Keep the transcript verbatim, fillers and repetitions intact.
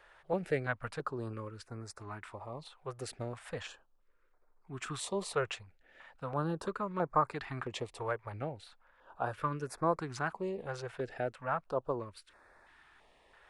One thing I particularly noticed in this delightful house was the smell of fish, which was so searching that when I took out my pocket handkerchief to wipe my nose, I found it smelled exactly as if it had wrapped up a lobster.